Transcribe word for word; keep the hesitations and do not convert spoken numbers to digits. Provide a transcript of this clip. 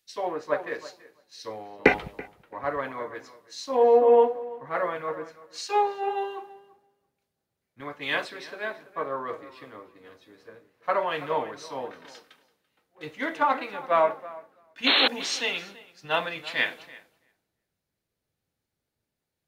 Sol is like this. Sol. Or how do I know if it's sol? Or how do I know if it's sol? You know what the answer is to that? Father Orpheus, you know what the answer is to that. How do I know where sol is? If you're talking about people who sing Znameni chant,